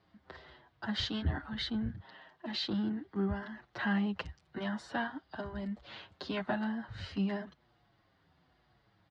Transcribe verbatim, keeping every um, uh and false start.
Oshin or Oshin, Oshin, Rua, Taig, Nyasa, Owen, Kiervala, Fia.